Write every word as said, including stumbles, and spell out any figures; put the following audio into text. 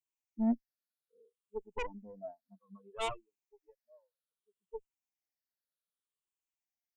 ¿eh? recuperando la, la normalidad y el gobierno.